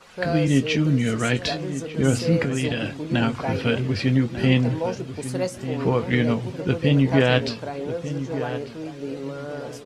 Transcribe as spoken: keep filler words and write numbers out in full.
Kalita Junior, right? You're a Kalita now, Clifford, with your new pen. For, you know, the pen you got. The pen you got.